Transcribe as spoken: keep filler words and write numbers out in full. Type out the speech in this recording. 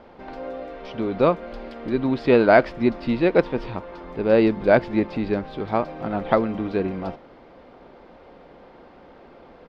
مشدوده. اذا دوزتيها على العكس ديال الاتجاه كتفتحها. دابا هي بالعكس ديال الاتجاه مفتوحه. انا نحاول ندوزها للماس